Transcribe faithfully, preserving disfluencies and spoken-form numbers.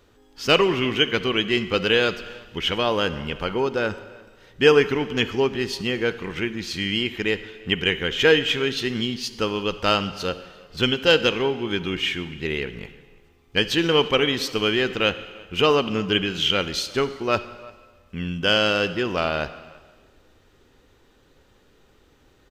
Снаружи уже который день подряд бушевала непогода. Белые крупные хлопья снега кружились в вихре непрекращающегося неистового танца, заметая дорогу, ведущую к деревне. От сильного порывистого ветра жалобно дребезжали стекла. Да, дела.